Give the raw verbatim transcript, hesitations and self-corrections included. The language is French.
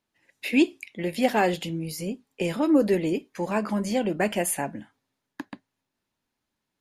Puis le virage du musée est remodelé pour agrandir le bac à sable.